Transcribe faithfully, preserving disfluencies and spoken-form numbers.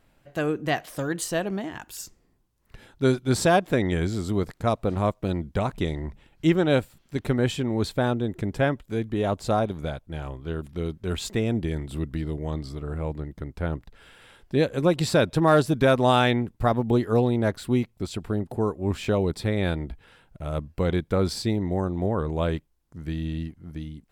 th- that third set of maps. The the sad thing is, is with Kupp and Huffman ducking, even if the commission was found in contempt, they'd be outside of that now. Their the their stand-ins would be the ones that are held in contempt. The, like you said, tomorrow's the deadline. Probably early next week, the Supreme Court will show its hand. Uh, but it does seem more and more like the the